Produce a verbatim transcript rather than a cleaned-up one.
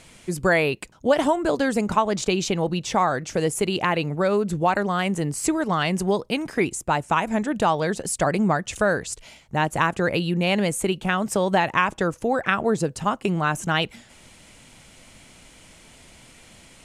Break. What home builders in College Station will be charged for the city adding roads, water lines, and sewer lines will increase by five hundred dollars starting March first. That's after a unanimous city council that after four hours of talking last night